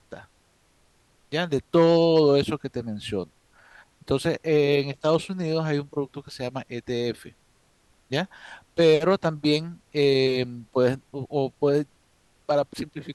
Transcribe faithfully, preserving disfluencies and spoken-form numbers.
¿ya? De todo eso que te menciono. Entonces, eh, en Estados Unidos hay un producto que se llama E T F, ¿ya? Pero también eh, puedes, o, o puedes, para simplificar,